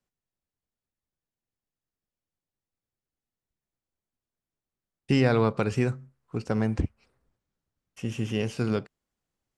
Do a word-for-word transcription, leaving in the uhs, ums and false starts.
Sí, algo parecido, justamente. Sí, sí, sí, eso es lo que...